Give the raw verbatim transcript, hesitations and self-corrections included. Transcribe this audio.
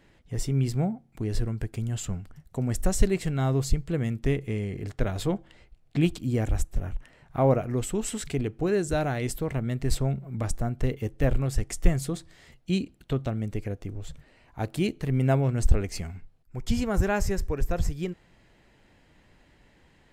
Y asimismo voy a hacer un pequeño zoom. Como está seleccionado simplemente eh, el trazo, clic y arrastrar. Ahora, los usos que le puedes dar a esto realmente son bastante eternos, extensos y totalmente creativos. Aquí terminamos nuestra lección. Muchísimas gracias por estar siguiendo.